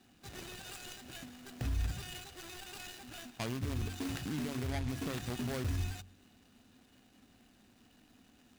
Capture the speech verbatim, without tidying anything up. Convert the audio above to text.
Oh, you're doing, you're doing the wrong mistake, boys.